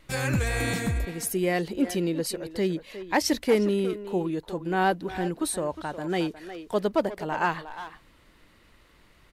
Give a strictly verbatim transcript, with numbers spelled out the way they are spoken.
dhegeystayaal intiinii la socotay cashirkeennii kow iyo tobnaad waxaanu ku soo qaadanay qodobada kale ah